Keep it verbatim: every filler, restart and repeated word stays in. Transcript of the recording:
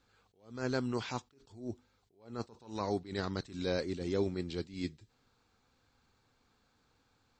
وما لم نحققه ونتطلع بنعمة الله إلى يوم جديد.